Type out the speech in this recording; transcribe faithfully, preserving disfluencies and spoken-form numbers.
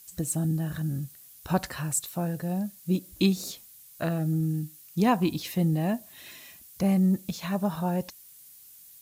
besonderen Podcast-Folge, wie ich, ähm, ja, wie ich finde, denn ich habe heute